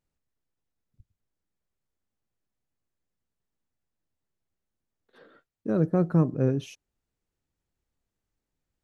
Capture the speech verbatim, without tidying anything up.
Yani kankam, e,